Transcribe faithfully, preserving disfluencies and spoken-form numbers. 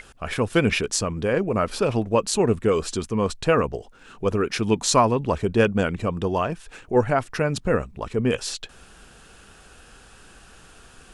I shall finish it some day when I've settled what sort of ghost is the most terrible, whether it should look solid like a dead man come to life, or half-transparent like a mist.